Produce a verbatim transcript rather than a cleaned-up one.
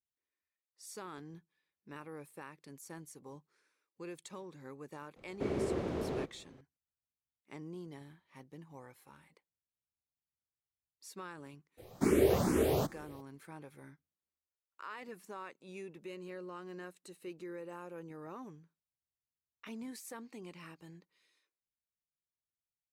Sun, matter-of-fact and sensible, would have told her without any circumspection, and Nina had been horrified. Smiling, Gunnel in front of her. I'd have thought you'd been here long enough to figure it out on your own. I knew something had happened,